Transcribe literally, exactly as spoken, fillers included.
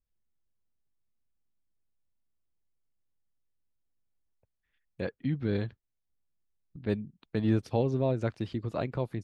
Ja, übel. Wenn, wenn die so zu Hause war, ich sagte, ich gehe kurz einkaufen, ich